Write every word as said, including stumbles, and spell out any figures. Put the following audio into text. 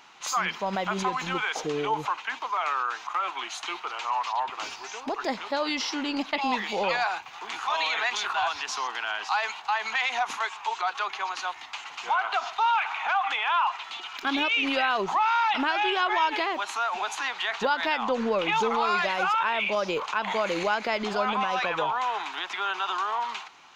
for my video to look cool. You know, for people that are incredibly stupid and unorganized, we're doing what the good. hell are you shooting at me for? Yeah, funny you mentioned that. Disorganized. I I may have. Oh God, don't kill myself. Yeah. What the fuck? Help me out! I'm Jesus helping you out. Christ, I'm helping you out, Wildcat. What's the What's the objective? Wildcat, right don't worry, kill don't worry, guys. I've got it. I've got it. Wildcat is under my cover. We have to go to another room.